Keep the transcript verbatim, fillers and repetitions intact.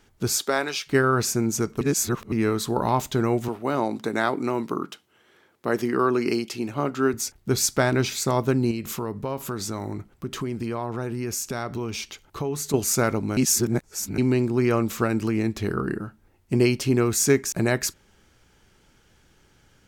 The Spanish garrisons at the Bisarpios were often overwhelmed and outnumbered. By the early eighteen hundreds, the Spanish saw the need for a buffer zone between the already established coastal settlements and a seemingly unfriendly interior. In eighteen oh six, an expedition